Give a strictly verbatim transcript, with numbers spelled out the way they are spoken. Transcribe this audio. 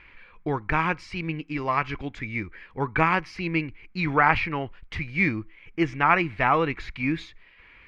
or God seeming illogical to you, or God seeming irrational to you is not a valid excuse